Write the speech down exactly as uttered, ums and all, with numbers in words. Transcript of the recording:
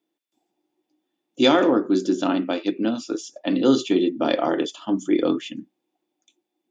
The artwork was designed by Hipgnosis and illustrated by artist Humphrey Ocean.